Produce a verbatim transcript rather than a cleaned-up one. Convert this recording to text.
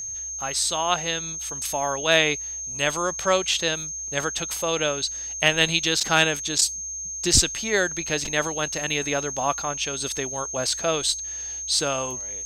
I saw him from far away, never approached him, never took photos, and then he just kind of just disappeared because he never went to any of the other BotCon shows if they weren't West Coast. So right.